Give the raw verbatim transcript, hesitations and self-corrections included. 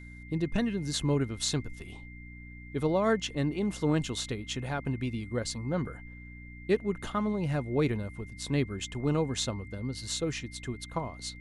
independent of this motive of sympathy. If a large and influential state should happen to be the aggressing member, it would commonly have weight enough with its neighbors to win over some of them as associates to its cause.